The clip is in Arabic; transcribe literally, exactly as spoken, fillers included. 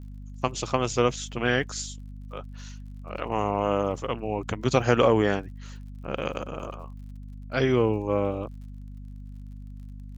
خمسة خمسة آلاف وستمية اكس. كمبيوتر حلو قوي يعني. آه، ايوه.